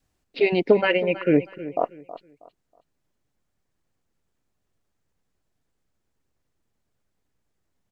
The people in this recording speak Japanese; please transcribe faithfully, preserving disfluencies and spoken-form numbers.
急に隣に来る人が。